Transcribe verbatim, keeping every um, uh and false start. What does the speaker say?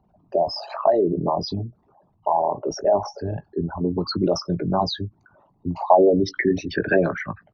Das Freie Gymnasium war das erste in Hannover zugelassene Gymnasium in freier nichtkirchlicher Trägerschaft.